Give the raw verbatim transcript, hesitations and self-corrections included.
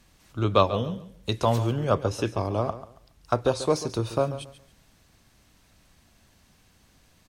Le baron, étant venu à passer par là, aperçoit cette femme